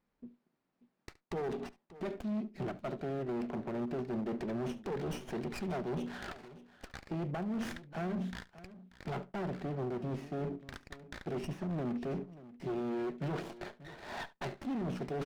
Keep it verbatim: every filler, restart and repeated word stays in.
Y aquí en la parte de componentes donde tenemos todos seleccionados, eh, vamos a la parte donde dice precisamente eh, lógica. Aquí nosotros